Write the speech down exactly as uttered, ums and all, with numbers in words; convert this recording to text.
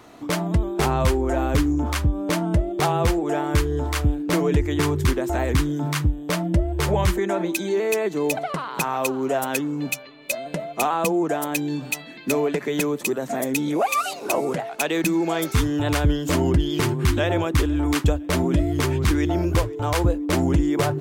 How old are you? How old are me? No little youth could style me. One thing on me age, oh. How old are you? How old are me? No little youth could style me. What you know that? I dey do my thing and I mean surely. Let them tell you chat holy. She will him go now be holy, but